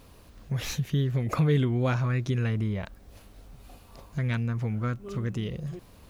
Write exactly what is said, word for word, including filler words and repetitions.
พี่ผมก็ไม่รู้ว่าเขาจะกินอะไรดีอ่ะถ้างั้นนะผมก็ปกติ